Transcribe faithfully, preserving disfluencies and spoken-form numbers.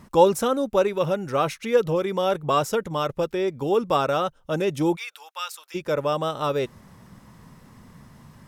કોલસાનું પરિવહન રાષ્ટ્રીય ધોરીમાર્ગ બાસઠ મારફતે ગોલપારા અને જોગીઘોપા સુધી કરવામાં આવે છે.